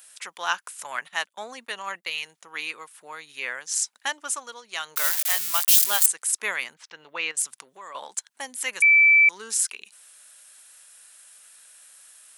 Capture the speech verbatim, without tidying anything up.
Mister Blackthorne had only been ordained three or four years, and was a little younger and much less experienced in the ways of the world than Sigismund Zaluski.